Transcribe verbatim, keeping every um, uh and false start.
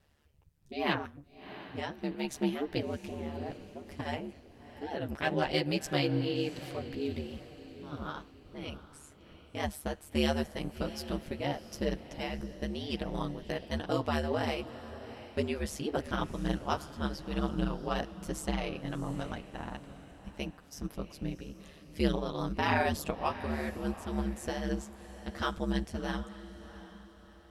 Yeah. Yeah, it makes me happy looking at it. Okay. Good. I'm glad it meets my need for beauty. Ah, thanks. Yes, that's the other thing, folks. Don't forget to tag the need along with it. And oh, by the way, when you receive a compliment, lots of times we don't know what to say in a moment like that. I think some folks maybe feel a little embarrassed or awkward when someone says a compliment to them.